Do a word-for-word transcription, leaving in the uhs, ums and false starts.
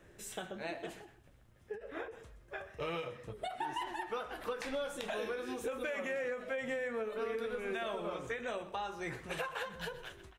Continua assim, pelo menos não sei. Eu peguei, eu peguei, mano. Não, você não, passa aí.